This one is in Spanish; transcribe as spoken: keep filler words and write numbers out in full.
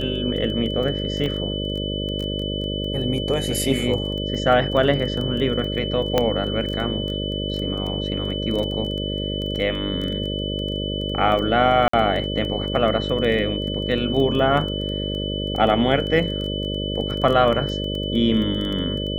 el, el mito de Sísifo. El mito de Sísifo. Si, si sabes cuál es, ese es un libro escrito por Albert Camus, si no, si no me equivoco, que mmm, habla este, en pocas palabras sobre un tipo que él burla a la muerte, pocas palabras, y mmm,